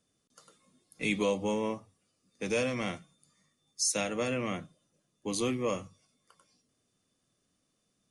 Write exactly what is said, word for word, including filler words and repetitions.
ای بابا، پدر من، سرور من، بزرگوار!